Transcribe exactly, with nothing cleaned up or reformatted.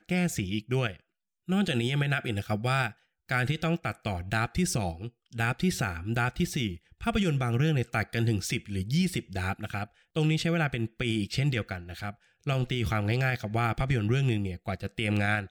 แก้สีอีกด้วยนอกจากนี้ยังไม่นับอีกนะครับว่าการที่ต้องตัดต่อดราฟที่สองดราฟที่สามดราฟที่สี่ภาพยนตร์บางเรื่องเนี่ยตัดกันถึงสิบหรือยี่สิบดราฟนะครับตรงนี้ใช้เวลาเป็นปีอีกเช่นเดียวกันนะครับลองตีความง่ายๆครับว่าภาพยนตร์เรื่องนึงเนี่ยกว่าจะเตรียมงาน